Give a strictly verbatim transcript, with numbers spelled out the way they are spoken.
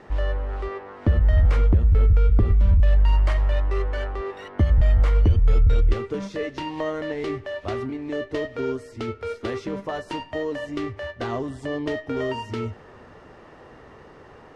Eu tô cheio de money, faz mini eu tô doce. Flash eu faço pose, dá o zoom no close.